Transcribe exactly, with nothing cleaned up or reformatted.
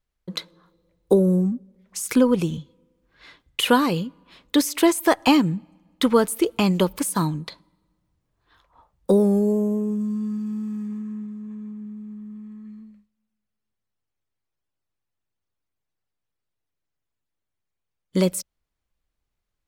Om slowly. Try to stress the M towards the end of the sound. Om. Let's